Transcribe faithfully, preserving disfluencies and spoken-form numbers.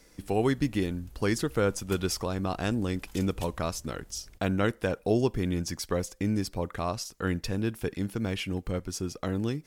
Before we begin, please refer to the disclaimer and link in the podcast notes, and note that all opinions expressed in this podcast are intended for informational purposes only